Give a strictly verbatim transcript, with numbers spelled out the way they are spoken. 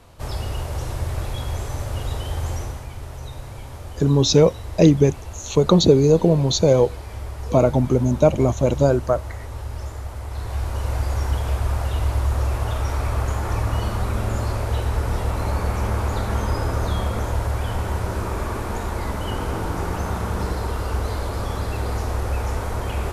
El Museo Eibet fue concebido como museo para complementar la oferta del parque.